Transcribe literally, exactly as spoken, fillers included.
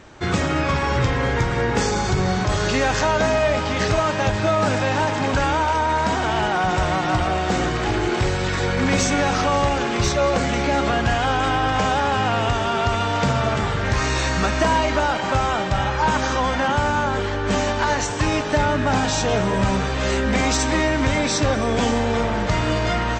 כי אחרי ככלות הכל והתמונה מישהו יכול לשאול לי כוונה מתי בפעם האחרונה עשית משהו בשביל מישהו